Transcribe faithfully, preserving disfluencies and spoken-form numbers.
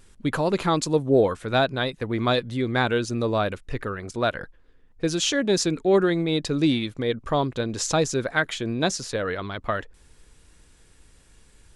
We called a council of war for that night that we might view matters in the light of Pickering's letter. His assuredness in ordering me to leave made prompt and decisive action necessary on my part.